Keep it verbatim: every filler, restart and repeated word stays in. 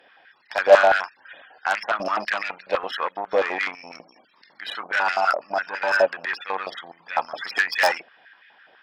kaga an samu an tanadar da wasu abubuwa irin su ga madara da dai sauransu ga masu shan shayi